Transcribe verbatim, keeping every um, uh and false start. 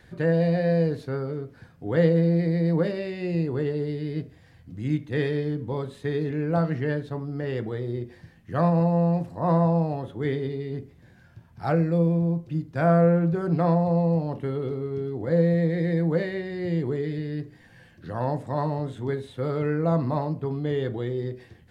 Thèse, ouais, ouais, ouais, bité, bossé, largesse, mais ouais, Jean-France, ouais, à l'hôpital de Nantes, ouais, ouais, ouais, Jean-France, ouais, se lamente, mais ouais,